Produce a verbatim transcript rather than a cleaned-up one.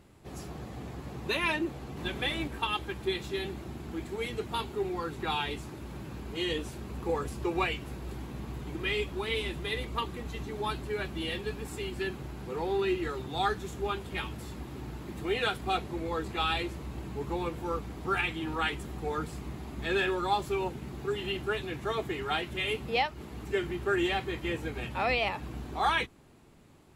Then the main competition between the Pumpkin Wars guys is, of course, the weight. You may weigh as many pumpkins as you want to at the end of the season, but only your largest one counts. Between us Pumpkin Wars guys, we're going for bragging rights, of course, and then we're also three D printing a trophy, right, Kate? Yep. It's going to be pretty epic, isn't it? Oh, yeah. All right.